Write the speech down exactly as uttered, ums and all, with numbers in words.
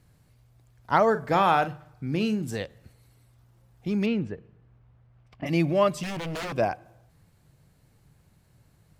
Our God means it. He means it. And He wants you to know that.